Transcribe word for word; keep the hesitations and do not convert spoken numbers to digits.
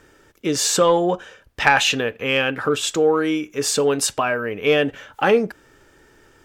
is so passionate and her story is so inspiring. And I